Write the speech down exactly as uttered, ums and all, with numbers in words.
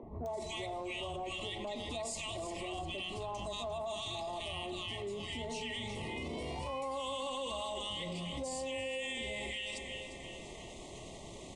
Quite well, but I keep myself held on the drum above my head reaching. All I can say